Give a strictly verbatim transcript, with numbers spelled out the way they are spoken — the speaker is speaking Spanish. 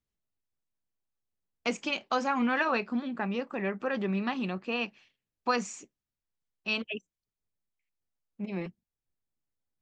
Es que, o sea, uno lo ve como un cambio de color, pero yo me imagino que, pues, en... Dime.